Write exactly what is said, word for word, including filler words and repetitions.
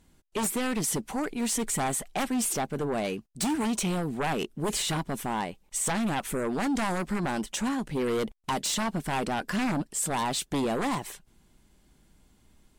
is there to support your success every step of the way. Do retail right with Shopify. Sign up for a one dollar per month trial period at shopify dot com slash B O F.